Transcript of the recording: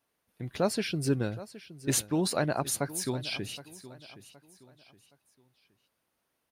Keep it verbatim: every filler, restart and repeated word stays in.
Im klassischen Sinne ist bloß eine Abstraktionsschicht.